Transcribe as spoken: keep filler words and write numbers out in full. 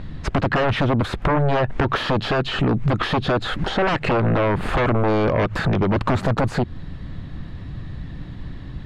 Spotykają się, żeby wspólnie pokrzyczeć lub wykrzyczeć wszelakie no, formy od, nie wiem, od konstytucji